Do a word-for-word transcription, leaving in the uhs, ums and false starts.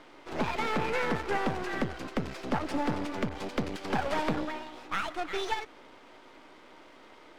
Don't turn away, I could be your